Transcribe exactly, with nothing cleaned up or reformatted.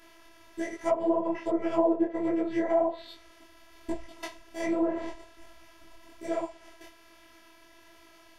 Take a couple of them, put them in all the different windows of your house. Angle it. You know.